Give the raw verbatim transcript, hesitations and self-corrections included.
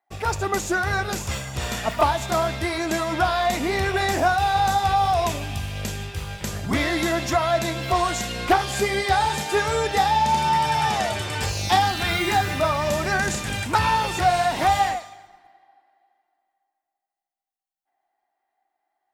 Customer service, a five-star dealer right here at home. We're your driving force, come see us today. Elliott Motors, miles ahead.